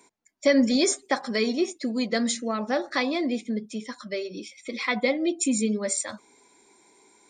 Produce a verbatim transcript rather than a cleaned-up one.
Tamedyezt taqbaylit tewwi-d amecwar d alqayan di tmetti taqbaylit, telḥa-d armi d tizi n wass-a.